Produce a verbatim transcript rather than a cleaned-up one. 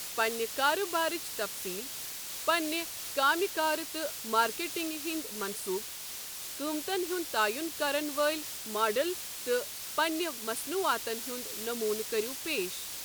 پننہِ کارٕبارٕچ تفصیٖل، پننہِ کامہِ کار تہٕ مارکیٹنگہِ ہٕنٛدۍ منصوٗبہٕ، قۭمتن ہُنٛد تعیُن کرن وٲلۍ ماڈل تہٕ پننہِ مصنوعاتن ہُنٛد نموٗنہٕ کٔرِو پیش۔